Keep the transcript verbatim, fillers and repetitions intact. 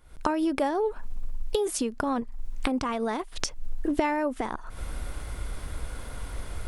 Are you go? Is you gone, and I left? Very well.